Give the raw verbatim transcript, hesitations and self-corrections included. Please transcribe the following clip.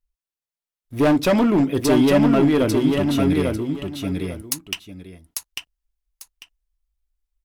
Dhiang' chamo lum e tie yien mawiro lum to chieng' rieny.